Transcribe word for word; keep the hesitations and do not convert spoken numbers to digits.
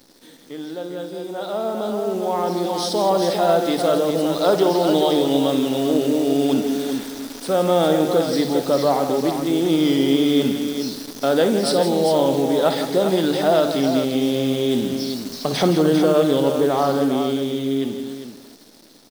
إلا الذين آمنوا وعملوا الصالحات فلهم أجر غير ممنون فما يكذبك بعد بالدين أليس الله بأحكم الحاكمين. الحمد لله رب العالمين.